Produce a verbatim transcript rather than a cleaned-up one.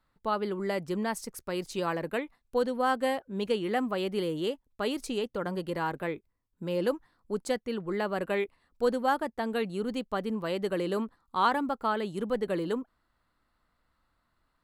பாவில் உள்ள ஜிம்னாஸ்டிக்ஸ் பயிற்சியாளர்கள் பொதுவாக மிக இளம் வயதிலேயே பயிற்சியைத் தொடங்குகிறார்கள், மேலும் உச்சத்தில் உள்ளவர்கள் பொதுவாக தங்கள் இறுதி பதின் வயதுகளிலும் ஆரம்பகால இருபதுகளிலும்.